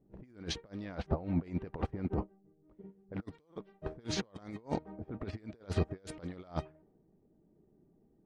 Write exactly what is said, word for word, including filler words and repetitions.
en España hasta un veinte por ciento. El doctor Celso Arango es el presidente de la Sociedad Española